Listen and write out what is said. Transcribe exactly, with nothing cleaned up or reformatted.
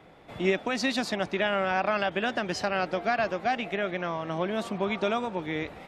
Y después ellos se nos tiraron, agarraron la pelota, empezaron a tocar, a tocar y creo que no, nos volvimos un poquito locos porque